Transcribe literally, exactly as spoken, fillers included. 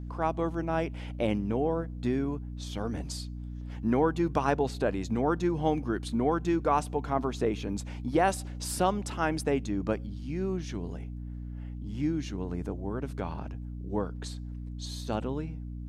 crop overnight, and nor do sermons, nor do Bible studies, nor do home groups, nor do gospel conversations. Yes, sometimes they do, but usually, usually the Word of God works subtly